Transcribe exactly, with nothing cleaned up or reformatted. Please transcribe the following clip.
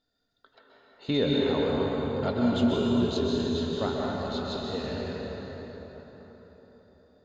Here, however, Adam's word designates fragments as air.